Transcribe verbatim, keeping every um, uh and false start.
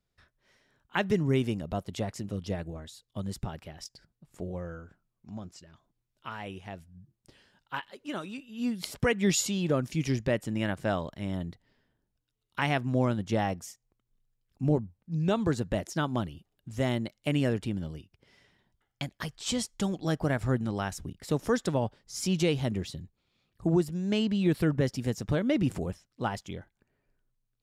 I've been raving about the Jacksonville Jaguars on this podcast for months now. I have, I you know, you, you spread your seed on futures bets in the N F L, and I have more on the Jags, more numbers of bets, not money, than any other team in the league. And I just don't like what I've heard in the last week. So first of all, C J Henderson, who was maybe your third best defensive player, maybe fourth last year,